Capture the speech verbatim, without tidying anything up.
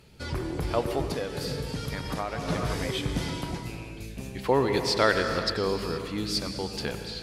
helpful tips, and product information. Before we get started, let's go over a few simple tips.